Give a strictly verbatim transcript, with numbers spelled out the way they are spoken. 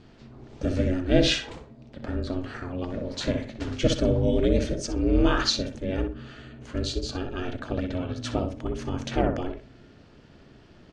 the V M ish. Depends on how long it will take. Now, just a warning, if it's a massive V M, for instance, I, I had a colleague order twelve point five terabyte.